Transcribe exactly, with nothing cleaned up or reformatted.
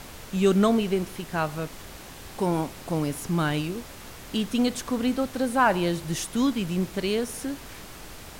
e eu não me identificava com, com esse meio e tinha descobrido outras áreas de estudo e de interesse